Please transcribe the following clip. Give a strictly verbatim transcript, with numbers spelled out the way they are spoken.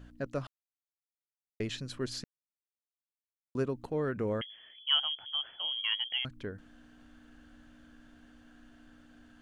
At the patients were seen in the little corridor. Doctor.